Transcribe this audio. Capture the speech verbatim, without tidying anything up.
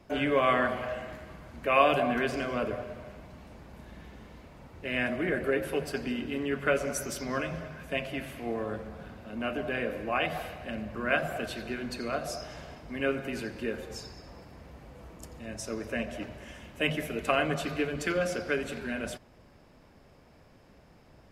You are God and there is no other. And we are grateful to be in your presence this morning. Thank you for another day of life and breath that you've given to us. We know that these are gifts. And so we thank you. Thank you for the time that you've given to us. I pray that you grant us